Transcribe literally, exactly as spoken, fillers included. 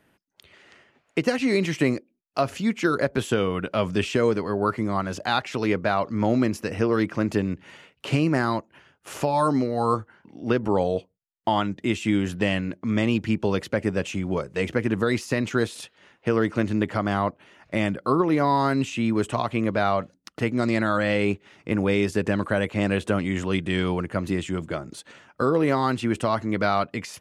It's actually interesting. A future episode of the show that we're working on is actually about moments that Hillary Clinton came out far more liberal on issues than many people expected that she would. They expected a very centrist Hillary Clinton to come out. And early on, she was talking about taking on the N R A in ways that Democratic candidates don't usually do when it comes to the issue of guns. Early on, she was talking about ex-